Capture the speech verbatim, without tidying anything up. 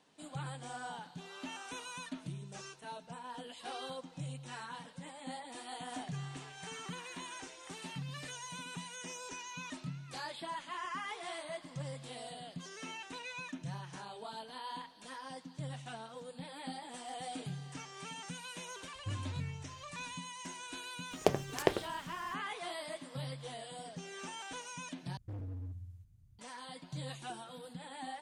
وانا في مكتب الحب تعتاد لا شهايد وجه لها ولا نجحوني لا شهايد وجه نجحوني